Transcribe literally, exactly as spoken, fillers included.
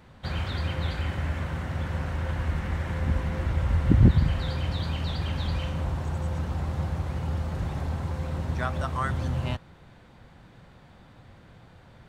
Drop the arms and hands.